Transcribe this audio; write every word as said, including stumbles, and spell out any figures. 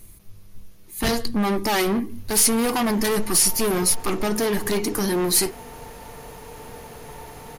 Felt Mountain recibió comentarios positivos por parte de los críticos de música.